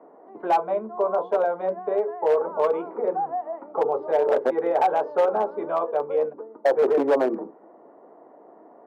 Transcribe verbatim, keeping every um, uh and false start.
Flamenco no solamente por origen, como se refiere a la zona, sino también... Efectivamente.